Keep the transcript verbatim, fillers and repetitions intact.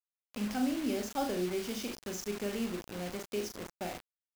in coming years how the relationship specifically with the United States will affect